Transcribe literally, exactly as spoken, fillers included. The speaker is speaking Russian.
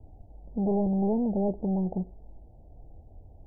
Блин, блин, вот бумагу.